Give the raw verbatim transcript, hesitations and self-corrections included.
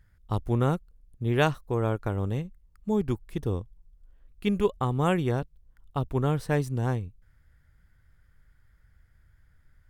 আপোনাক নিৰাশ কৰাৰ কাৰণে মই দুঃখিত, কিন্তু আমাৰ ইয়াত আপোনাৰ ছাইজ নাই।